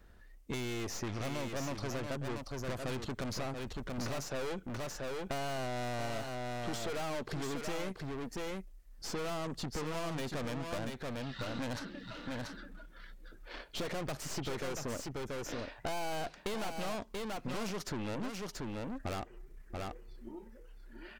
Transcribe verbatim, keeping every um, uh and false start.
Et c'est vraiment, et vraiment, c'est très vraiment, agréable vraiment très agréable de pouvoir faire des trucs comme ça, des trucs comme grâce ça, à eux, grâce à eux. Euh, tout cela en priorité, cela en priorité. Cela un petit peu loin, mais quand même, loin, mais quand même, quand même. Chacun participe à l'intéressant. Euh, et maintenant, et maintenant, bonjour tout le monde, bonjour tout le monde. Voilà, voilà.